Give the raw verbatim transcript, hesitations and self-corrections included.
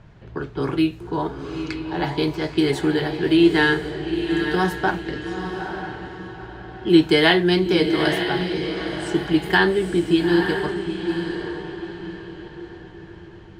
Puerto Rico, a la gente aquí del sur de la Florida, de todas partes, literalmente de todas partes, suplicando y pidiendo que por